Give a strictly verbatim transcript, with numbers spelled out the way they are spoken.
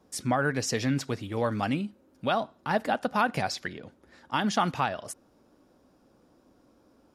Smarter decisions with your money? Well, I've got the podcast for you. I'm Sean Pyles.